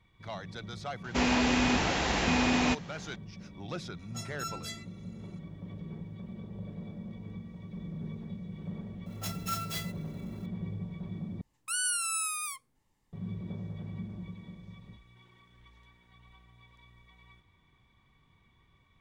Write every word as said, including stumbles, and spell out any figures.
Cards and decipher the message. Listen carefully.